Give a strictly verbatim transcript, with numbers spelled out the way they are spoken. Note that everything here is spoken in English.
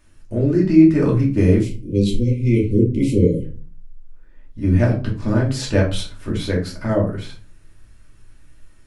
Only detail he gave was what he had heard before. You had to climb steps for six hours.